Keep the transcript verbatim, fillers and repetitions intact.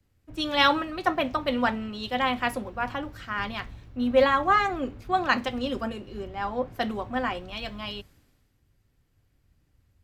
จริงแล้วมันไม่จำเป็นต้องเป็นวันนี้ก็ได้นะคะสมมติว่าถ้าลูกค้าเนี่ยมีเวลาว่างช่วงหลังจากนี้หรือวันอื่นๆแล้วสะดวกเมื่อไหร่เงี้ยยังไง